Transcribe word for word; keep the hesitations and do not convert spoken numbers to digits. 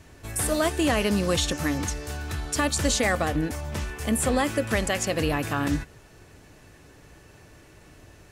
Select the item you wish to print. Touch the Share button and select the print activity icon.